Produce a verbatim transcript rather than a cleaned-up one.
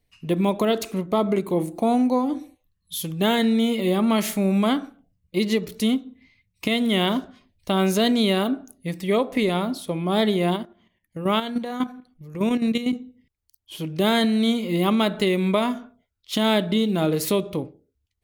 Democratic Republic of Congo, Sudan ey'amashuuma, Egypt, Kenya, Tanzania, Ethiopia, Somalia, Rwanda, Burundi, Sudan ey'amatemba, Chad na Lesotho.